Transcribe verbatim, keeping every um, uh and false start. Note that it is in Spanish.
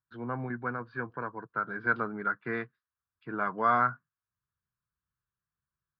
es una muy buena opción para fortalecerlas. Mira que, que el agua